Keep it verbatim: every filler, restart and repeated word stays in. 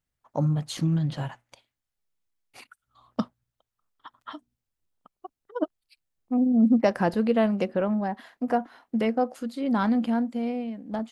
엄마 죽는 줄 알았대. 음 그러니까 가족이라는 게 그런 거야. 그러니까 내가 굳이 나는 걔한테 나